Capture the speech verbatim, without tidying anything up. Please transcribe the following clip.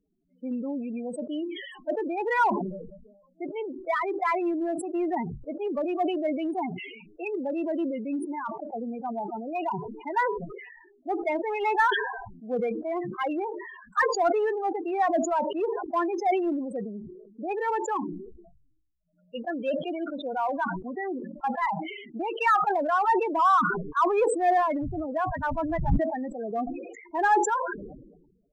Hindu university, मतलब देख रहे हो कितनी प्यारी प्यारी यूनिवर्सिटीज हैं, कितनी बड़ी बड़ी बिल्डिंग्स हैं। इन बड़ी बड़ी बिल्डिंग्स में आपको पढ़ने का मौका मिलेगा, है ना। वो कैसे मिलेगा वो देखते हैं, आइए। आज चौथी यूनिवर्सिटी है बच्चों आपकी पौंडीचेरी यूनिवर्सिटी, देख रहे हो बच्चों, एकदम देख के दिल खुश हो रहा होगा, मुझे पता है। देख के आपको लग रहा होगा कि वाह अब ये एडमिशन हो गया, फटाफट मैं कम से पढ़ने चले जाऊँ, है ना बच्चों।